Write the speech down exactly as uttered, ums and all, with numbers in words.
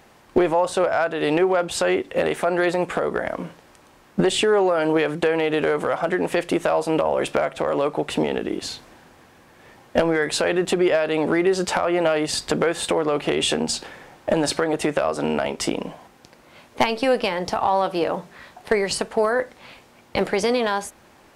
We've also added a new website and a fundraising program. This year alone, we have donated over one hundred fifty thousand dollars back to our local communities. And we are excited to be adding Rita's Italian Ice to both store locations in the spring of two thousand nineteen. Thank you again to all of you for your support and presenting us